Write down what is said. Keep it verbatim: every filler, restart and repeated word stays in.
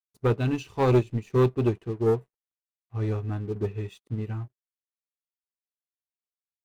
بدنش خارج میشد به دکتر گفت آیا من به بهشت میرم؟